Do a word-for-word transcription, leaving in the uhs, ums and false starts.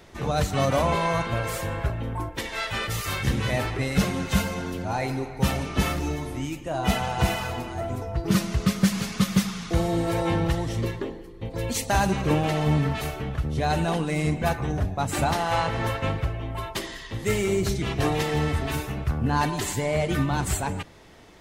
Duas lorotas, de repente, cai no conto do vigário. Hoje está no trono, já não lembra do passado, deste povo na miséria e massacre.